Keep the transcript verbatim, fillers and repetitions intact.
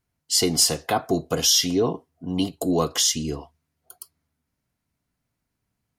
sense cap opressió ni coacció.